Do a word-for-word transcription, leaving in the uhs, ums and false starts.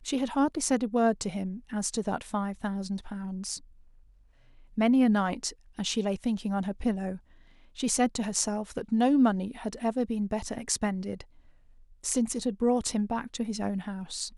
She had hardly said a word to him as to that five thousand pounds. Many a night, as she lay thinking on her pillow, she said to herself that no money had ever been better expended, since it had brought him back to his own house.